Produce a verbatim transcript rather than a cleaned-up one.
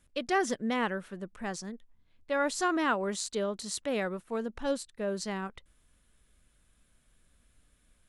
It doesn't matter for the present. There are some hours still to spare before the post goes out.